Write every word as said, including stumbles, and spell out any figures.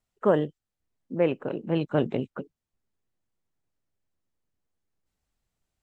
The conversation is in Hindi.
बिल्कुल बिल्कुल बिल्कुल बिल्कुल।